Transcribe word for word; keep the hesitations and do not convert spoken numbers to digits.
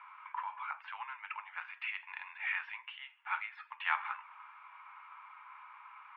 Kooperationen mit Universitäten in Helsinki, Paris und Japan.